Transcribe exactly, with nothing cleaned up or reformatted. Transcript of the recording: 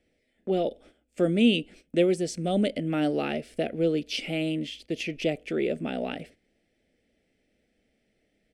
Well, for me, there was this moment in my life that really changed the trajectory of my life.